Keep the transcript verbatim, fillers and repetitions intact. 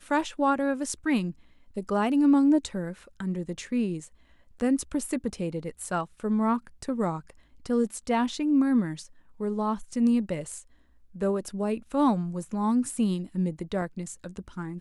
fresh water of a spring that, gliding among the turf under the trees, thence precipitated itself from rock to rock till its dashing murmurs were lost in the abyss, though its white foam was long seen amid the darkness of the pine